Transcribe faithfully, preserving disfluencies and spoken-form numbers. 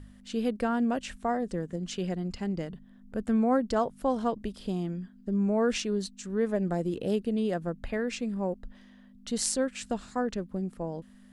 She had gone much farther than she had intended, but the more doubtful help became, the more she was driven by the agony of a perishing hope to search the heart of Wingfold.